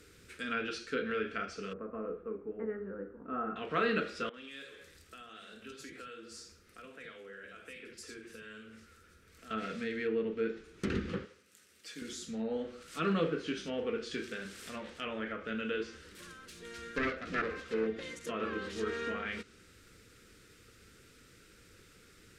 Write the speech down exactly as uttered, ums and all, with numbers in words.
and I just couldn't really pass it up. I thought it was so cool. It is really cool. Uh, I'll probably end up selling it uh, just because I don't think I'll wear it. I think it's too thin. Uh, maybe a little bit too small. I don't know if it's too small, but it's too thin. I don't I don't like how thin it is. But I thought it was cool. Thought it was worth buying.